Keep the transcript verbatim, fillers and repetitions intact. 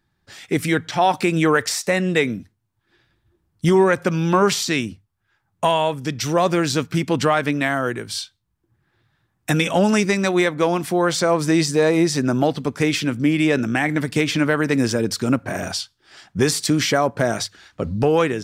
If you're talking, you're extending. You are at the mercy of the druthers of people driving narratives. And the only thing that we have going for ourselves these days in the multiplication of media and the magnification of everything is that it's going to pass. This too shall pass. But boy, does